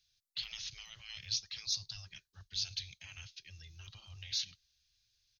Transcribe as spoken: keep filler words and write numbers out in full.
Kenneth Marawa is the council delegate representing Aneth in the Navajo Nation.